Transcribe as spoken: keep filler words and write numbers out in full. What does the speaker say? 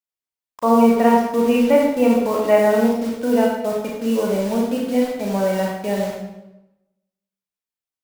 Con el transcurrir del tiempo, la enorme estructura fue objetivo de múltiples remodelaciones.